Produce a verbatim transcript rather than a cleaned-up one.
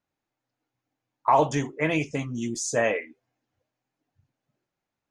I'll do anything you say.